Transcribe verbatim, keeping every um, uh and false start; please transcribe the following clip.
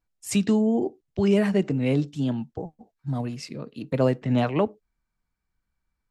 Si tú pudieras detener el tiempo, Mauricio, y, pero detenerlo